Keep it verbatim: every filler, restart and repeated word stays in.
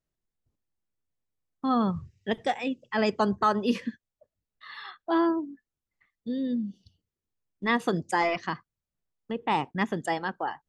เออแล้วก็ไอ้อะไรตอนตอนอีกว้าวอืมน่าสนใจค่ะไม่แปลกน่าสนใจมากกว่า